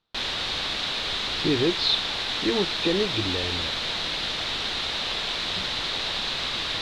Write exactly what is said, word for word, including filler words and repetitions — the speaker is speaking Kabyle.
Tidet, yiwet kan i yellan.